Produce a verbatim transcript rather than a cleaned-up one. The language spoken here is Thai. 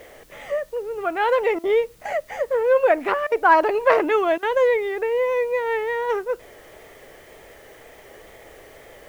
หัวหน้าทำอย่างนี้ก็เหมือนฆ่าให้ตายทั้งแผ่นหัวหน้าทำอย่างนี้ได้ยังไงอะ